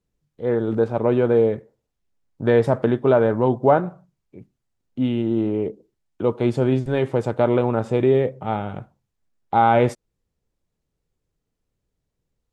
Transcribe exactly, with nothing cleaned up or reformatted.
el desarrollo de, de esa película de Rogue One y lo que hizo Disney fue sacarle una serie a, a